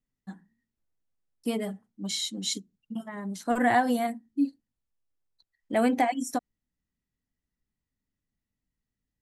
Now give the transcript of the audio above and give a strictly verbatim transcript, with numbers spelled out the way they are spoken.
كده مش مش مش حرة قوي يعني. لو انت عايز تقعد.